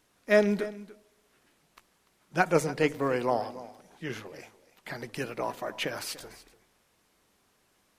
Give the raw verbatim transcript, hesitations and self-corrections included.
And that doesn't take very long, usually. Kind of get it off our chest.